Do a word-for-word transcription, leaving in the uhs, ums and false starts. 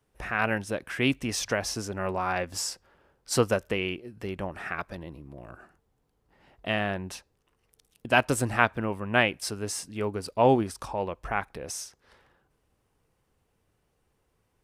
patterns that create these stresses in our lives so that they they don't happen anymore. And that doesn't happen overnight. So this yoga is always called a practice.